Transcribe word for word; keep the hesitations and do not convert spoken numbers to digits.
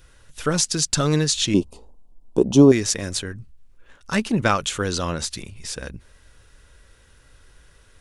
thrust his tongue in his cheek. But Julius answered, "I can vouch for his honesty," he said.